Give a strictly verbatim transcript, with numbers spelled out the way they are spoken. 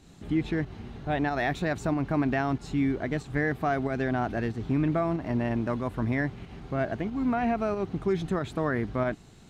future. Right now they actually have someone coming down to, I guess, verify whether or not that is a human bone, and then they'll go from here. But I think we might have a little conclusion to our story. But